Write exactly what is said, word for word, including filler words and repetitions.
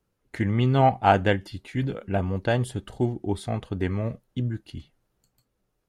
Culminant à d'altitude, la montagne se trouve au centre des monts Ibuki.